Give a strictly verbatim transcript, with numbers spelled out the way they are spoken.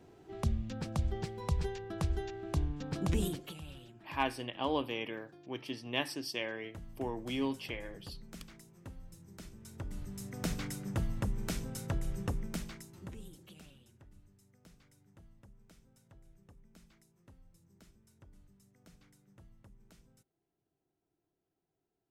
Big game. Has an elevator which is necessary for wheelchairs. Big game.